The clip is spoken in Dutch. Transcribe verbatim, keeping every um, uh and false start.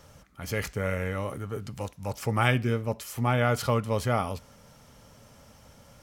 Hij zegt, uh, wat, wat, voor mij de, wat voor mij uitschoot was, ja, als